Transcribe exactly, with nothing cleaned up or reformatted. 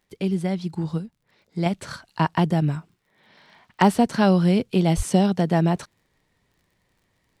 Elsa Vigoureux, lettre à Adama. Assa Traoré est la sœur d'Adama Traoré.